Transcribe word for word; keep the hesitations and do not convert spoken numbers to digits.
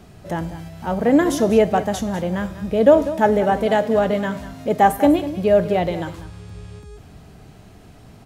Aurrena Sobiet Batasunarena, gero talde bateratuarena, eta azkenik Georgiarena.